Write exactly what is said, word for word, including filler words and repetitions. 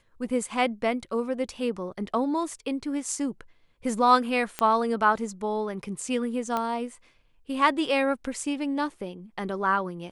with his head bent over the table and almost into his soup, his long hair falling about his bowl and concealing his eyes. He had the air of perceiving nothing and allowing it.